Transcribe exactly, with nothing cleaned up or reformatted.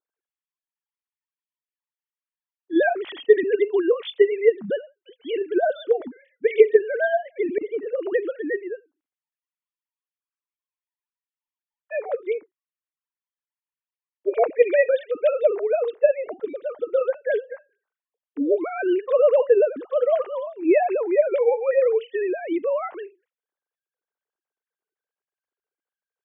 لا مش اشتري الذي كله، اشتري البلد تصير بالاسهم بقيت الملائكه المدينه المهمه في المدينه. وممكن ما يبقاش في الدرجه الاولى والثانيه، ممكن مثلا في الدرجه الثالثه، ومع القرارات اللي انا بقررها يعلى ويعلى وغير واشتري لعيبه واعمل.